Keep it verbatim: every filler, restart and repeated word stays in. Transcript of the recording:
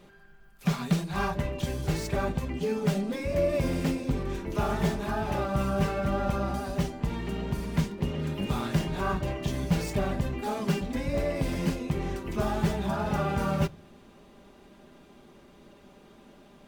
Flying high to the sky, you and me. Flying high. Flying high to the sky, come with me. Flying high.